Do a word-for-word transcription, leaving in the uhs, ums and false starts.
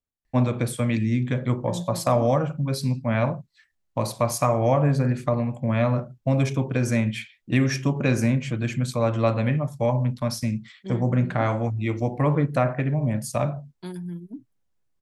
Quando a pessoa me liga, eu posso passar Uhum. horas conversando com ela, posso passar horas ali falando com ela. Quando eu estou presente, eu estou presente, eu deixo meu celular de lado da mesma forma. Então, assim, eu vou Uhum. brincar, eu vou rir, eu vou aproveitar aquele momento, sabe? Uhum.